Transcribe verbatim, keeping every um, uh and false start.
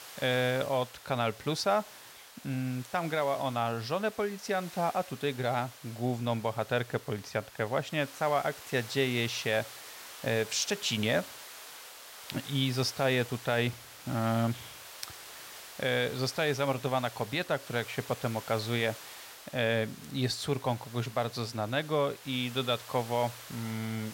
od Kanal Plusa. Tam grała ona żonę policjanta, a tutaj gra główną bohaterkę, policjantkę. Właśnie cała akcja dzieje się w Szczecinie i zostaje tutaj zostaje zamordowana kobieta, która, jak się potem okazuje, jest córką kogoś bardzo znanego i dodatkowo